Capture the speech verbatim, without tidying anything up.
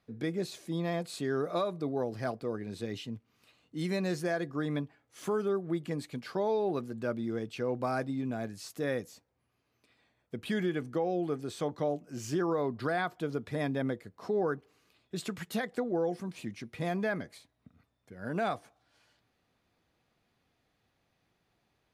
the biggest financier of the World Health Organization, even as that agreement further weakens control of the W H O by the United States. The putative goal of the so-called zero draft of the pandemic accord is to protect the world from future pandemics. Fair enough.